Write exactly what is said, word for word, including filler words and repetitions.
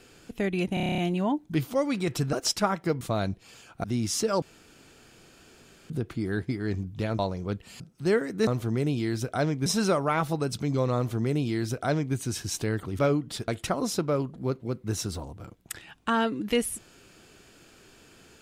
thirtieth annual. Before we get to that, let's talk of fun. Uh, the sail, the pier here in downtown Collingwood. They're, they're on for many years. I think this is a raffle that's been going on for many years. I think this is hysterically about. Like, tell us about what, what this is all about. Um, this